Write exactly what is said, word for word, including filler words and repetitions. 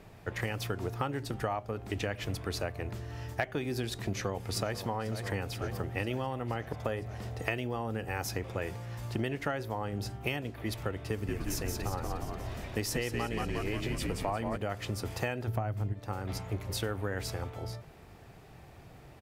are transferred with hundreds of droplet ejections per second. Echo users control precise volumes transferred from any well in a microplate to any well in an assay plate to miniaturize volumes and increase productivity at the same time. They save money on reagents with volume reductions of ten to five hundred times and conserve rare samples.